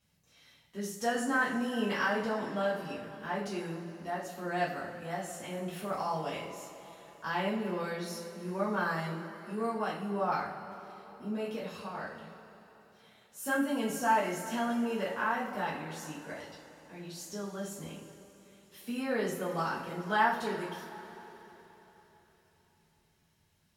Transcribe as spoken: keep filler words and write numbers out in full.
This does not mean I don't love you. I do. That's forever, yes, and for always. I am yours, you are mine, you are what you are. You make it hard. Something inside is telling me that I've got your secret. Are you still listening? Fear is the lock, and laughter the key.